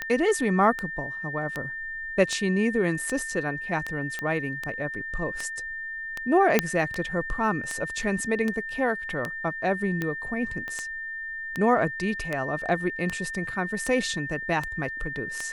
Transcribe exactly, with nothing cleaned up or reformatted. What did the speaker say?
It is remarkable, however, that she neither insisted on Catherine's writing by every post, nor exacted her promise of transmitting the character of every new acquaintance, nor a detail of every interesting conversation that Bath might produce.